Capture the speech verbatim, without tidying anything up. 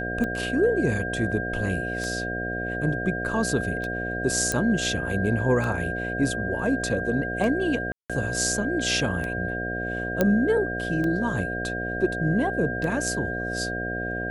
peculiar to the place, and because of it, the sunshine in Horai is whiter than any other sunshine, a milky light that never dazzles,